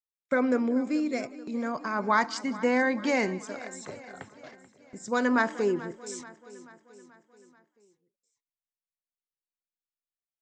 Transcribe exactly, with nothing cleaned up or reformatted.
from the movie that, you know, I watched it there again, so I said, uh, it's one of my favorites.